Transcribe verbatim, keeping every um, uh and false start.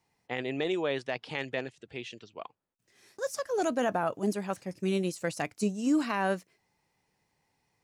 And in many ways, that can benefit the patient as well. Let's talk a little bit about Windsor Healthcare Communities for a sec. Do you have